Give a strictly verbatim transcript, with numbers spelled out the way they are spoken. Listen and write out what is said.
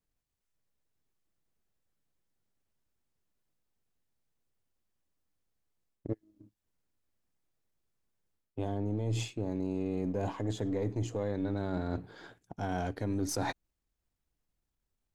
يعني ماشي، يعني ده حاجة شجعتني شوية إن أنا أكمل صحي.